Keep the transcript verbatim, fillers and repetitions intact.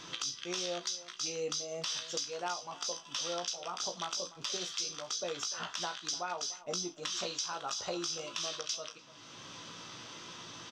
You feel? Yeah, man. So get out my fucking grill, or I put my fucking fist in your face, knock you out, and you can taste how the pavement, motherfucking.